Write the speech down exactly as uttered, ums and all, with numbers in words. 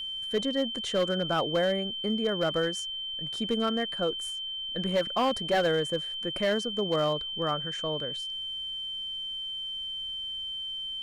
fidgeted the children about wearing India rubbers and keeping on their coats, and behaved altogether as if the cares of the world were on her shoulders.